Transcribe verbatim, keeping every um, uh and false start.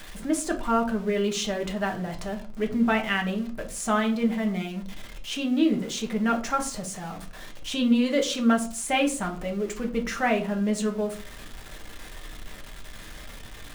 If Mister Parker really showed her that letter, written by Annie, but signed in her name, she knew that she could not trust herself. She knew that she must say something which would betray her miserable